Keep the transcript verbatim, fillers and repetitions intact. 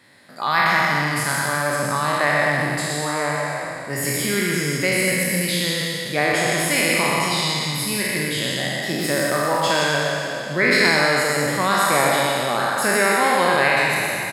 I happen in New South Wales and I back in Victoria, the Securities and Investments Commission, the A C C C, the Competition and Consumer Commission that keeps a, a watch over retailers and price gouging and the like. So there are a whole lot of agencies.